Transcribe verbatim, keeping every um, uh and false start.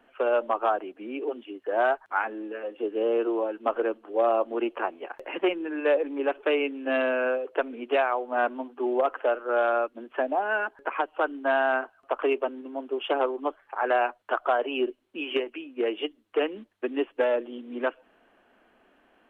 مغاربي أنجز مع الجزائر والمغرب وموريتانيا. هذين الملفين تم إيداعهما منذ أكثر من سنة. تحصلنا تقريبا منذ شهر ونصف على تقارير إيجابية جدا بالنسبة لملف